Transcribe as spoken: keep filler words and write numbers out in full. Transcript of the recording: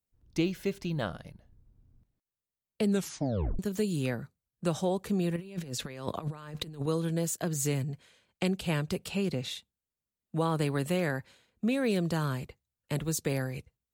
Day fifty-nine. In the fourth of the year, the whole community of Israel arrived in the wilderness of Zin and camped at Kadesh. While they were there, Miriam died and was buried.